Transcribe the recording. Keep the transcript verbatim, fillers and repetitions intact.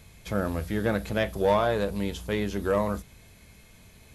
term. If you're going to connect Y, that means phase of ground.